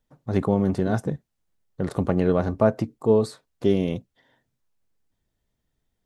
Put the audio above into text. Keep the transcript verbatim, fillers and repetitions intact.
así como mencionaste, de los compañeros más empáticos, que